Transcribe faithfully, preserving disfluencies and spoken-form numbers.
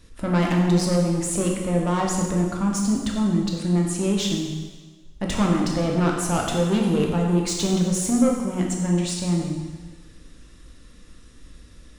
For my undeserving sake their lives had been a constant torment of renunciation, a torment they had not sought to alleviate by the exchange of a single glance of understanding.